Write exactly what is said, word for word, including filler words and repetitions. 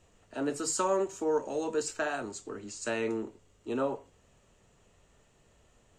And it's a song for all of his fans where he's saying, you know,